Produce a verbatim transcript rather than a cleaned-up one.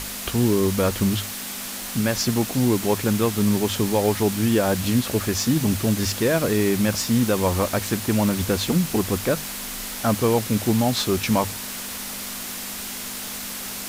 tout, euh, bah, à Toulouse. Merci beaucoup Brock Lenders de nous recevoir aujourd'hui à Jim's Prophecy, donc ton disquaire, et merci d'avoir accepté mon invitation pour le podcast. Un peu avant qu'on commence, tu m'as